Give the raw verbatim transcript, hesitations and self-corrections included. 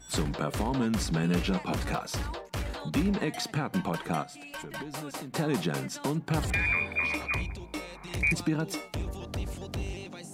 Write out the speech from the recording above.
zum Performance Manager Podcast, dem Expertenpodcast für Business Intelligence und Performance. Inspiration.